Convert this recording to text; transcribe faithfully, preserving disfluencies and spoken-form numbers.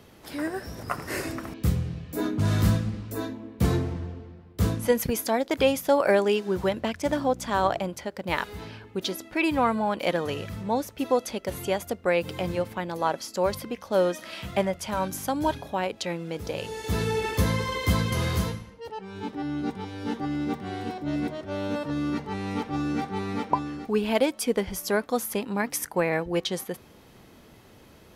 Since we started the day so early, we went back to the hotel and took a nap, which is pretty normal in Italy. Most people take a siesta break and you'll find a lot of stores to be closed and the town somewhat quiet during midday. We headed to the historical Saint Mark's Square, which is the